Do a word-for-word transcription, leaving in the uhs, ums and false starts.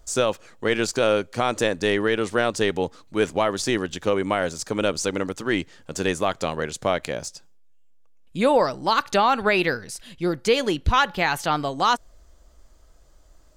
Self, Raiders uh, Content Day, Raiders Roundtable with wide receiver Jakobi Meyers. It's coming up in segment number three of today's Locked On Raiders podcast. Your Locked On Raiders, your daily podcast on the Los